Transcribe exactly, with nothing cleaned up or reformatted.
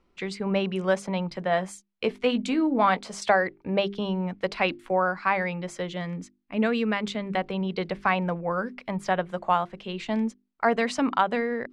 who may be listening to this, if they do want to start making the type four hiring decisions, I know you mentioned that they need to define the work instead of the qualifications. Are there some other